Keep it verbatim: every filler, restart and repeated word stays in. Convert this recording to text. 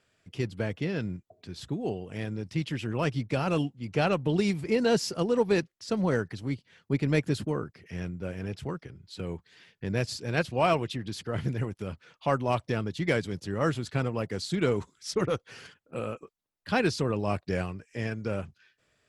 kids back in to school, and the teachers are like, you gotta, you gotta believe in us a little bit somewhere, because we, we can make this work, and, uh, and it's working. So, and that's, and that's wild what you're describing there with the hard lockdown that you guys went through. Ours was kind of like a pseudo sort of, uh, kind of sort of lockdown. And, uh,